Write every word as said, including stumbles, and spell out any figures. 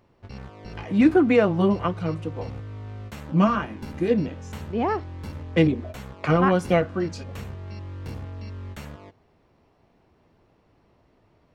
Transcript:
you could be a little uncomfortable. My goodness. Yeah. Anyway, I don't want to start preaching.